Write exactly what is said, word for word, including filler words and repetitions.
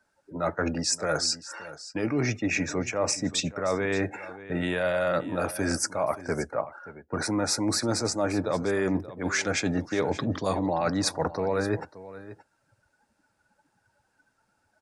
na každý stres. Nejdůležitější součástí přípravy je fyzická aktivita. Musíme se, musíme se snažit, aby už naše děti od útlého mládí sportovaly.